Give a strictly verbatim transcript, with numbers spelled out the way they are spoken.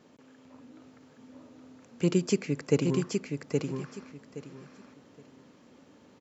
перейти к викторине